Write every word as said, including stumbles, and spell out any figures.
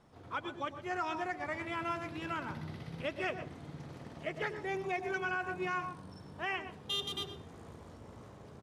අපි කොච්චර හොඳට කරගෙන යනවාද කියනවනම් එකෙක් එකෙක් දෙංගු ඇදලා බලන්න තියා ඈ